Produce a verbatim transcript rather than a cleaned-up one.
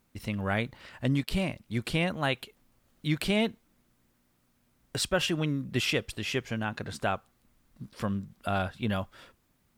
everything right, and you can't. You can't like, you can't, especially when the ships, the ships are not going to stop from, uh, you know,